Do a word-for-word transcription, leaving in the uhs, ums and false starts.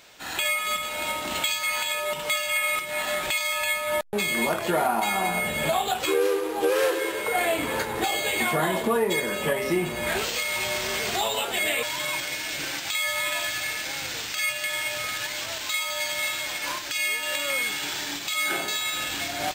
Let's ride. Turn's clear, Casey. Don't look at me.